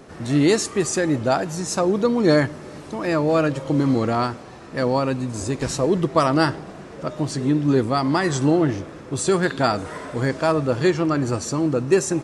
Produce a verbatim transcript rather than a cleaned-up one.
de especialidades em saúde da mulher. Então é hora de comemorar, é hora de dizer que a Saúde do Paraná está conseguindo levar mais longe o seu recado, o recado da regionalização, da descentralização.